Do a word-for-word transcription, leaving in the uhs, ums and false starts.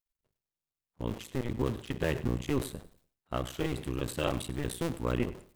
Он четыре года читать научился, а в шесть уже сам себе суп варил.